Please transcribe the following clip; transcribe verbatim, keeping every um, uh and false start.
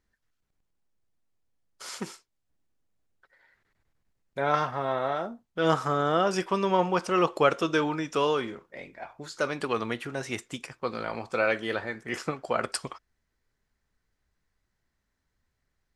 Ajá, ajá, así es cuando más muestra los cuartos de uno y todo. Y yo, venga, justamente cuando me echo una siestica es cuando le va a mostrar aquí a la gente el cuarto.